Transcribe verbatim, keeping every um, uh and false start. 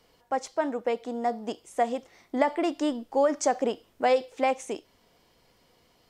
पचपन रुपए की नकदी सहित लकड़ी की गोल चक्री व एक फ्लेक्सी